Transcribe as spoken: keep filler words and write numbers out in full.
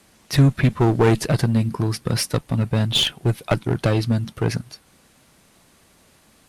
Two people wait at an enclosed bus stop on a bench with advertisement present.